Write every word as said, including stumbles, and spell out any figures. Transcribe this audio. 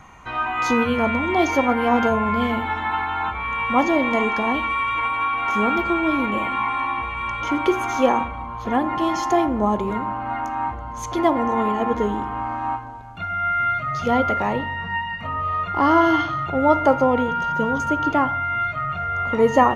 君にがどんな人が似合うだろうね。魔女になるかい？黒猫もいいね。吸血鬼やフランケンシュタインもあるよ。好きなものを選ぶといい。着替えたかい？ああ、思った通りとても素敵だ。これじゃ